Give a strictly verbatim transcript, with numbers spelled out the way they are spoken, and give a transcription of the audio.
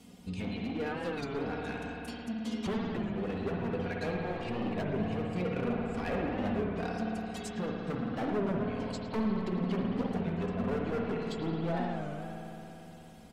Ingeniería Escolar. Cuente con el cuerpo de recaudo general del jefe Rafael Laneta, setenta y uno años, contribuyendo con el desarrollo de Estudia